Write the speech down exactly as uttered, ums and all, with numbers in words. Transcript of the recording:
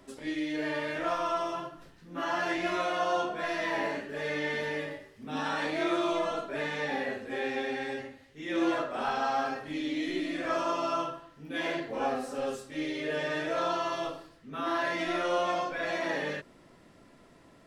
Fiero, Maio per te, Maio per te, io partirò, nel cuor sospirerò, Maio per te.